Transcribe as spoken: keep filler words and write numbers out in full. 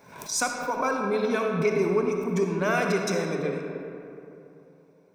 sappo ɓal million geɗe woni ujunnaje temedere